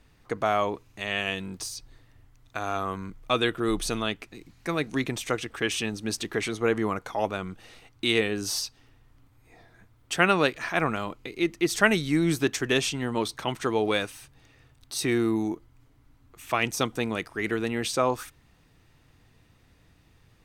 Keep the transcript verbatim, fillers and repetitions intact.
about and um, other groups and like kind of like Reconstructed Christians, Mystic Christians, whatever you want to call them, is trying to like, I don't know, it, it's trying to use the tradition you're most comfortable with to find something like greater than yourself.